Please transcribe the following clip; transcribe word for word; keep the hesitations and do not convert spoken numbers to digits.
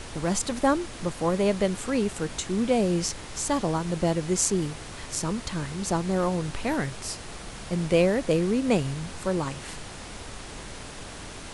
The rest of them, before they have been free for two days, settle on the bed of the sea, sometimes on their own parents, and there they remain for life.